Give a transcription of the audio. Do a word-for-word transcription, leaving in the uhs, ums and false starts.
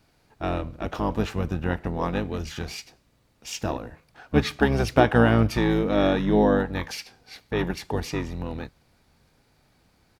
um, accomplish what the director wanted was just stellar. Which brings us back around to uh, your next favorite Scorsese moment.